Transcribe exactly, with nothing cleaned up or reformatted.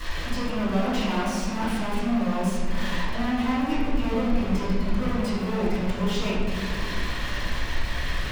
I'm taking a large house not far from walls, and I'm having it repaired and painted and put into really comfortable shape.